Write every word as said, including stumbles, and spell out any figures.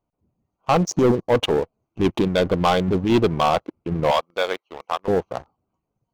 Hans-Jürgen Otto lebt in der Gemeinde Wedemark im Norden der Region Hannover.